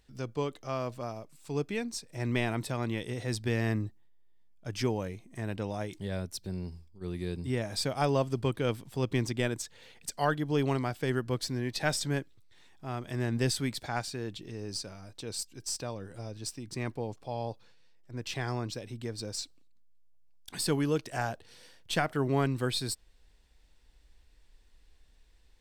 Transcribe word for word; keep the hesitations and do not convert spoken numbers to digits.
the book of uh, Philippians, and man, I'm telling you, it has been a joy and a delight. Yeah, it's been really good. Yeah, so I love the book of Philippians. Again, it's it's arguably one of my favorite books in the New Testament. Um, and then this week's passage is uh, just, it's stellar. Uh, just the example of Paul and the challenge that he gives us. So we looked at chapter one, verses